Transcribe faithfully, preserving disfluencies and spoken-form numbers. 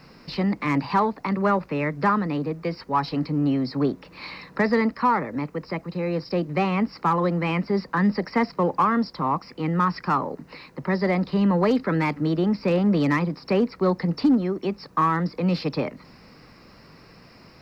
and health and welfare dominated this Washington News Week. President Carter met with Secretary of State Vance following Vance's unsuccessful arms talks in Moscow. The president came away from that meeting saying the United States will continue its arms initiative.